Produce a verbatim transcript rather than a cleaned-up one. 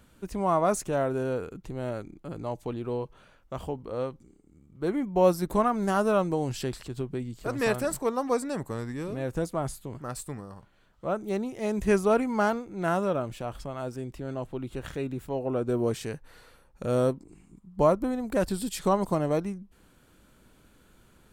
تیمو عوض کرده، تیم ناپولی رو، و خب ببین بازیکنم ندارن به اون شکل که تو بگی که مرتنس کلا بازی نمیکنه دیگه. مرتنس مصدومه مصدومه ها. و یعنی انتظاری من ندارم شخصا از این تیم ناپولی که خیلی فوق العاده باشه. باید ببینیم گاتوزو چیکار میکنه، ولی